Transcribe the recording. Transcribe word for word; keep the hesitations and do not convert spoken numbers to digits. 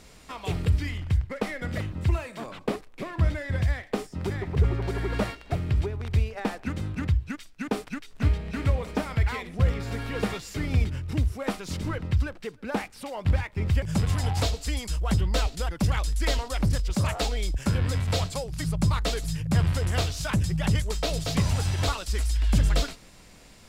I'm a D, the enemy flavor. Terminator X. Where we be at? You, you, you, you, you, you, you know it's time to get outraged against the scene. Proofread the script, flipped it black, so I'm back and get between the triple team. Wipe them out, like a drought. Damn, my reps tetracycline. Them lips foretold these apocalypse. Everything held a shot. It got hit with bullshit, twisted politics. Chicks I couldn't